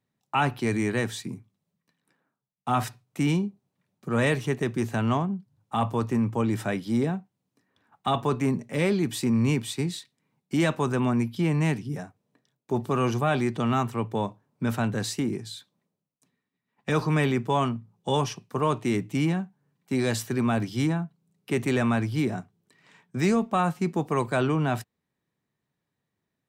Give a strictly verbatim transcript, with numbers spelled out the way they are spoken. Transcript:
άκερη ρεύση. Αυτή προέρχεται πιθανόν από την πολυφαγία, από την έλλειψη νύψης ή από δαιμονική ενέργεια που προσβάλλει τον άνθρωπο με φαντασίες. Έχουμε λοιπόν ως πρώτη αιτία τη γαστριμαργία και τη λαιμαργία, δύο πάθη που προκαλούν αυτή